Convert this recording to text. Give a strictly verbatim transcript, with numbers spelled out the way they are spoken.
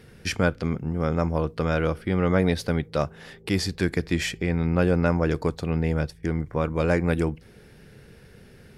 ismertem, nyilván nem hallottam erről a filmről, megnéztem itt a készítőket is, én nagyon nem vagyok otthon a német filmiparban, a legnagyobb